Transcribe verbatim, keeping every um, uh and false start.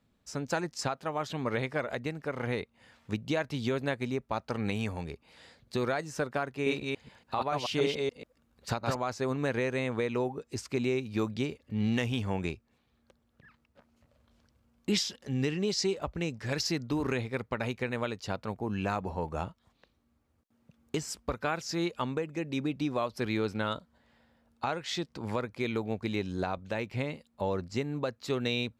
संचालित छात्रावासों में रहकर अध्ययन कर रहे विद्यार्थी योजना के लिए पात्र नहीं होंगे। जो राज्य सरकार के आवासीय छात्रावास है उनमें रह रहे हैं वे लोग इसके लिए योग्य नहीं होंगे। इस निर्णय से अपने घर से दूर रहकर पढ़ाई करने वाले छात्रों को लाभ होगा। इस प्रकार से अंबेडकर डीबीटी वाउचर योजना आरक्षित वर्ग के लोगों के लिए लाभदायक है और जिन बच्चों ने